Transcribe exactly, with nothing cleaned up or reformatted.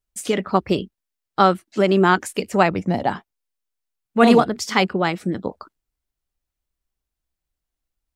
get a copy of Lenny Marks Gets Away with Murder? What oh. do you want them to take away from the book?